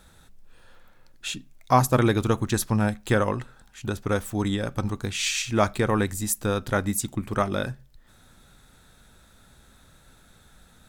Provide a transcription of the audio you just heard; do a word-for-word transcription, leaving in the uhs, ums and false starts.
Și asta are legătură cu ce spune Carroll și despre furie, pentru că și la Carroll există tradiții culturale.